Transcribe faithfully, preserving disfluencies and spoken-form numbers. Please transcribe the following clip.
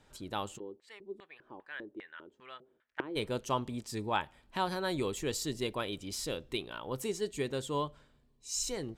提到说这部作品好看的点啊，除了打野哥装逼之外，还有他那有趣的世界观以及设定啊，我自己是觉得说现